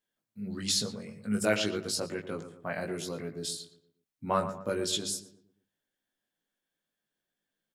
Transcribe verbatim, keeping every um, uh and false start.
recently, and it's actually like the subject of my editor's letter this month, but it's just